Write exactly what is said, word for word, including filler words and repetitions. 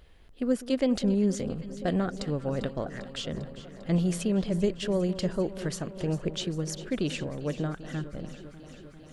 He was given to musing, but not to avoidable action, and he seemed habitually to hope for something which he was pretty sure would not happen.